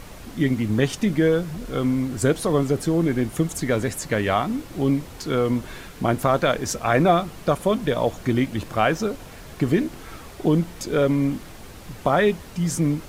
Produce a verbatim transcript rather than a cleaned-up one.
irgendwie mächtige ähm, Selbstorganisation in den fünfziger, sechziger Jahren. Und ähm, mein Vater ist einer davon, der auch gelegentlich Preise gewinnt. Und ähm, bei diesen